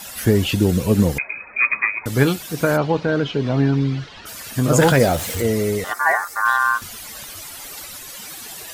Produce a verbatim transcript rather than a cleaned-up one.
ושידור מאוד מאוד. קבל את ההערות האלה שגם הם... מה זה חייב?